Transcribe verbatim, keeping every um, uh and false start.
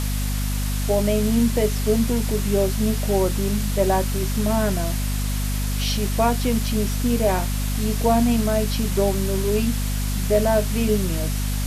Pomenim pe Sfântul Cuvios Nicodim de la Tismana și facem cinstirea icoanei Maicii Domnului de la Vilnius.